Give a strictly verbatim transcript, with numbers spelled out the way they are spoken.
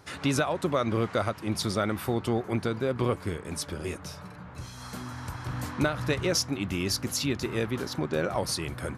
Diese Autobahnbrücke hat ihn zu seinem Foto unter der Brücke inspiriert. Nach der ersten Idee skizzierte er, wie das Modell aussehen könnte.